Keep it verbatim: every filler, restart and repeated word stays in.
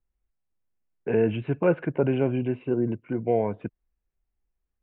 Et je sais pas, est-ce que tu as déjà vu les séries les plus... Bon, c'est